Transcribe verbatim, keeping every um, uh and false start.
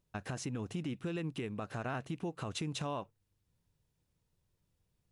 คาสิโนที่ดีเพื่อเล่นเกมบาคาร่าที่พวกเขาชื่นชอบ